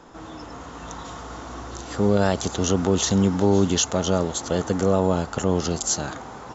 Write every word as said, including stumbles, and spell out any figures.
хватит уже больше не будешь пожалуйста эта голова кружится